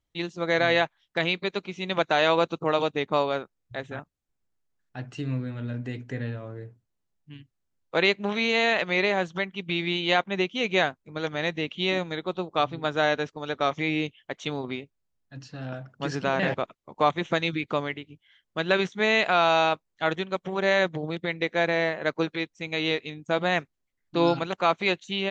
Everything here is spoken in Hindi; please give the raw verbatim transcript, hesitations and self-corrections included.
रील्स वगैरह हम्म, या कहीं पे तो किसी ने बताया होगा तो थोड़ा बहुत देखा होगा हाँ, ऐसा। अच्छी मूवी मतलब देखते रह जाओगे। हम्म। और एक मूवी है मेरे हस्बैंड की बीवी, ये आपने देखी है क्या? मतलब मैंने देखी है, मेरे को तो काफी मजा आया था इसको, मतलब काफी अच्छी मूवी है। अच्छा, किसकी मजेदार है? है, का, काफी फनी भी कॉमेडी की। मतलब इसमें आ, अर्जुन कपूर है, भूमि पेडनेकर है, रकुल प्रीत सिंह है, ये इन सब हैं। तो हाँ, मतलब काफी अच्छी है।